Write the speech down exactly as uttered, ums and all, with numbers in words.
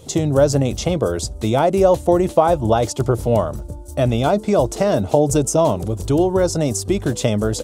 tuned resonate chambers the I D L forty-five likes to perform. And the I P L ten holds its own with dual resonate speaker chambers